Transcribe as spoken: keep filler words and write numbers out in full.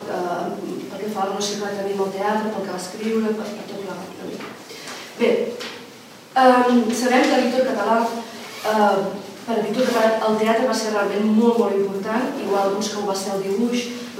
eh, pel que fa a la relació que tenim al teatre, pel que va escriure, per tot plegat. Bé, sabem que l'editor català, per l'editor català, el teatre va ser realment molt, molt important, igual que ho va ser el dibuix,